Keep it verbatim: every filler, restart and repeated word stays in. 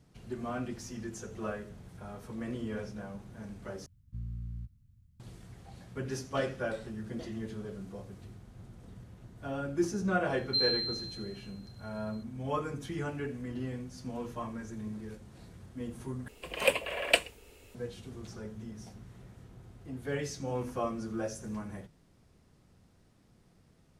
Demand exceeded supply uh, for many years now, and prices. But despite that, you continue to live in poverty. Uh, this is not a hypothetical situation. Um, more than three hundred million small farmers in India make food vegetables like these in very small farms of less than one hectare.